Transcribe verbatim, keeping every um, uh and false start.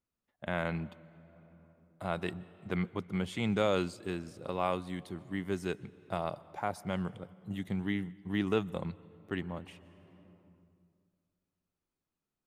And uh, the, the, what the machine does is allows you to revisit uh, past memory. You can re relive them pretty much.